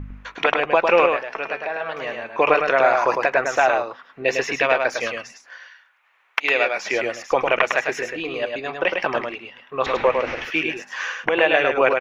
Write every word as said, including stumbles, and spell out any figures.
Duerme cuatro horas, trota cada mañana, corre al trabajo, está cansado, necesita vacaciones. Pide vacaciones, compra pasajes en línea, pide un préstamo en línea, no soporta filas, vuela al aeropuerto.